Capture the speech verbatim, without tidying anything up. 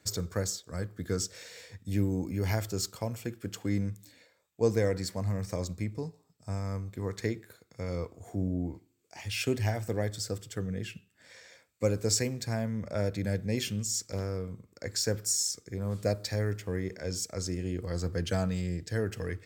Western press, right? Because you you have this conflict between, well, there are these one hundred thousand people, um, give or take, uh, who should have the right to self-determination. But at the same time, uh, the United Nations uh, accepts, you know, that territory as Azeri or Azerbaijani territory.